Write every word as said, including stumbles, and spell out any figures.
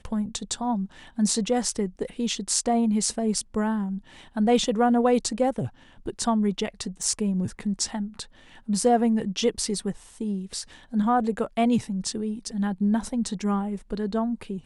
point to Tom and suggested that he should stain his face brown, and they should run away together, but Tom rejected the scheme with contempt, observing that gypsies were thieves, and hardly got anything to eat, and had nothing to drive but a donkey.